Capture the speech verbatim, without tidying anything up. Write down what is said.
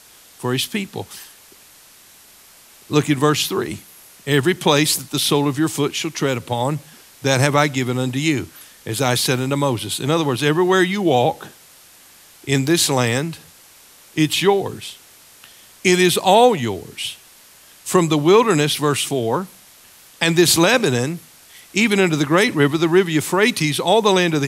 for his people. Look at verse three. Every place that the sole of your foot shall tread upon, that have I given unto you, as I said unto Moses. In other words, everywhere you walk in this land, it's yours. It is all yours. From the wilderness, verse four, and this Lebanon, even unto the great river, the river Euphrates, all the land of the